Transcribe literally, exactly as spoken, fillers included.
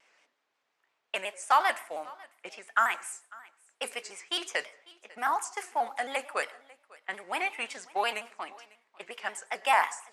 In its solid form, it is ice. If it is heated, it melts to form a liquid, and when it reaches boiling point, it becomes a gas.